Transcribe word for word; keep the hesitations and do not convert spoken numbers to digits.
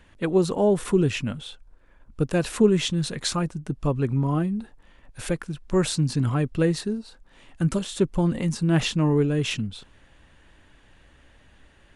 It was all foolishness, but that foolishness excited the public mind, affected persons in high places, and touched upon international relations.